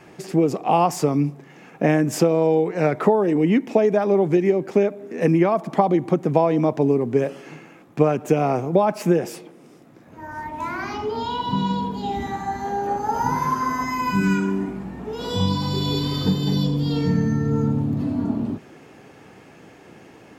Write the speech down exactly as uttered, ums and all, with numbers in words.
It was awesome. And so, uh, Corey, will you play that little video clip? And you'll have to probably put the volume up a little bit. But uh, watch this.